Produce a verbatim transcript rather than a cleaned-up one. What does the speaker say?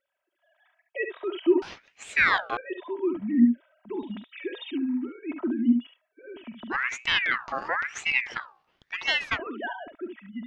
Être sauf, être revenu dans une situation économique suffisante. Stable pour moi, c'est le cas. Regarde ce que tu dis.